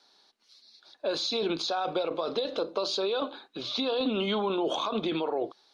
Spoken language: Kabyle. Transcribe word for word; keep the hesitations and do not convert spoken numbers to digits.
Asirem tesɛa Berbadet aṭas aya d tiɣin n yiwen n uxxam di Merruk.